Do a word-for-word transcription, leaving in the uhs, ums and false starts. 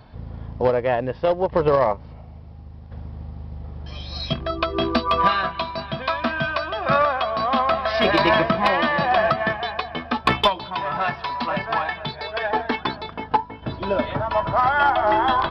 What I got, and the subwoofers are off. Shake it, nigga, home. Folk come to hustle, playboy. Look, and I'm a